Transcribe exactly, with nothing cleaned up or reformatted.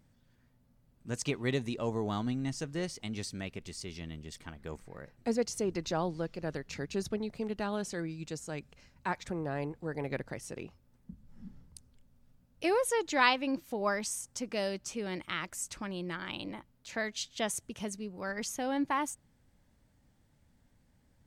let's get rid of the overwhelmingness of this and just make a decision and just kind of go for it. I was about to say, did y'all look at other churches when you came to Dallas, or were you just like, Acts twenty-nine, we're going to go to Christ City? It was a driving force to go to an Acts twenty-nine church just because we were so invested.